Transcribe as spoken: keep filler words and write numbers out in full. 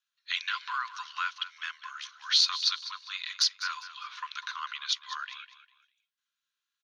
A number of the left members were subsequently expelled from the Communist Party.